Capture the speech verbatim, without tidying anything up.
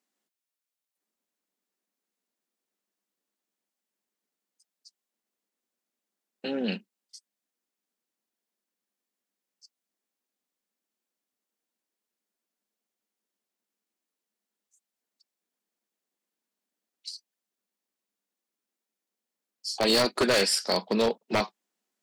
うん。早くないですか？この、ま、